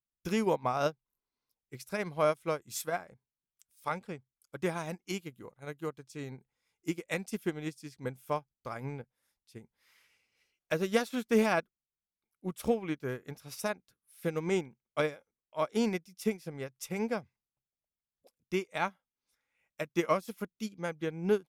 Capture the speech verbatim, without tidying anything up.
driver meget ekstrem højrefløj i Sverige, Frankrig, og det har han ikke gjort. Han har gjort det til en ikke antifeministisk, men for drengende ting. Altså, jeg synes, det her er et utroligt uh, interessant fænomen, og, jeg, og en af de ting, som jeg tænker, det er, at det også fordi, man bliver nødt